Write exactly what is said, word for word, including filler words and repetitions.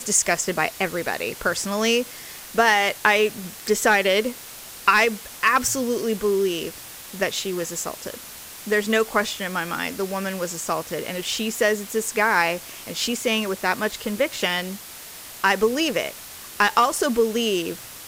disgusted by everybody personally, but I decided I absolutely believe that she was assaulted. There's no question in my mind. The woman was assaulted. And if she says it's this guy and she's saying it with that much conviction, I believe it. I also believe